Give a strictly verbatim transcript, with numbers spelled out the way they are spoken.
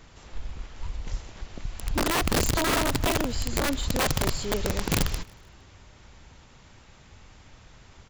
игра престолов первый сезон четвертая серия